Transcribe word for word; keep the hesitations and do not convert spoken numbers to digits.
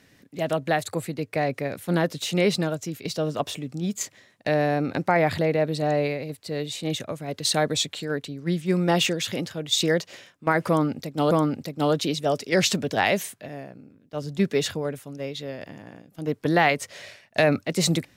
Ja, dat blijft koffiedik kijken. Vanuit het Chinese narratief is dat het absoluut niet. Um, een paar jaar geleden hebben zij, heeft de Chinese overheid de Cybersecurity Review Measures geïntroduceerd. Micron Technology, Technology is wel het eerste bedrijf um, dat het dupe is geworden van, deze, uh, van dit beleid. Um, het is natuurlijk